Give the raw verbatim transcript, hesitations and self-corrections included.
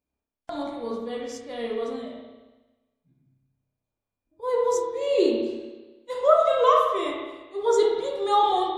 It was very scary, wasn't it? But it was big. Why are you laughing? It was a big male monkey.